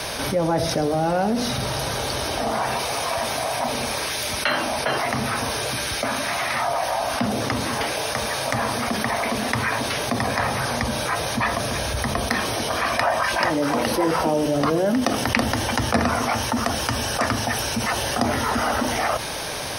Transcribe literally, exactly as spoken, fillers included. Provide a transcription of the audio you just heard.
Yavaş yavaş. Şöyle güzel kavuralım.